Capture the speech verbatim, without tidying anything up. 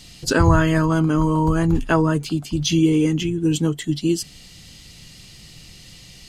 It's L I L M O O N L I T T G A N G. There's no two T's.